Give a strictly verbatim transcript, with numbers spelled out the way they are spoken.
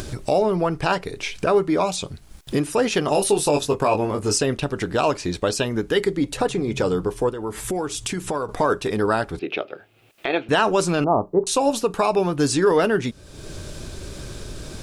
all in one package. That would be awesome. Inflation also solves the problem of the same temperature galaxies by saying that they could be touching each other before they were forced too far apart to interact with each other. And if that wasn't enough, it solves the problem of the zero energy